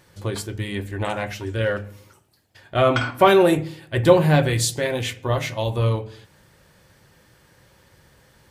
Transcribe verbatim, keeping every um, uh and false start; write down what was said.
place to be if you're not actually there. Um, finally, I don't have a Spanish brush, although